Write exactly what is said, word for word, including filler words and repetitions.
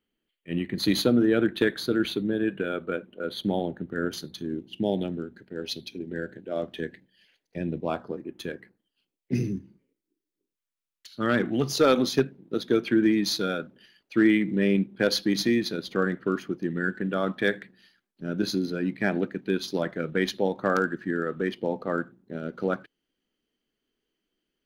And you can see some of the other ticks that are submitted, uh, but uh, small in comparison to, small number in comparison to the American dog tick and the black-legged tick. All right, well let's uh, let's hit let's go through these uh, three main pest species. Uh, starting first with the American dog tick. Uh, this is uh, you kind of look at this like a baseball card. If you're a baseball card uh, collector,